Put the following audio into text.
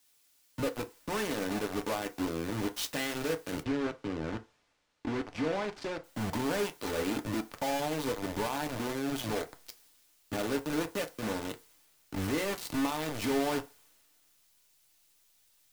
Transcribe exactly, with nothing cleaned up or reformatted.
But the friend of the bridegroom, which standeth and heareth him, rejoiceth greatly because of the bridegroom's voice. Now listen to the testimony. This my joy